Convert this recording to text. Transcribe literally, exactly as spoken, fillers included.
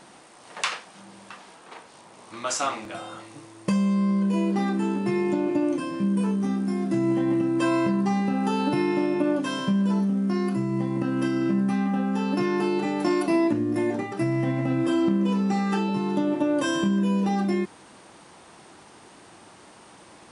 Masanga.